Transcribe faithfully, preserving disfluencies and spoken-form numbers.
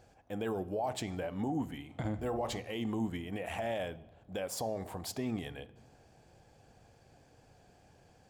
and they were watching that movie. Uh-huh. They were watching a movie, and it had that song from Sting in it.